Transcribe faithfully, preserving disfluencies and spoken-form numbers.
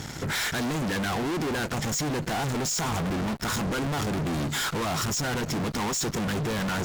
الليلة نعود إلى تفاصيل التأهل الصعب للمنتخب المغربي وخسارة متوسط الميدان